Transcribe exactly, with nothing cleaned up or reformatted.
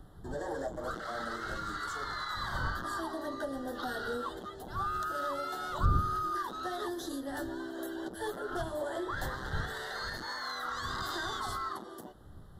Yun na lang, wala pala sa kamay ng kondisyon. Okay naman pala magbago. Pero, parang hirap. Parang bawal.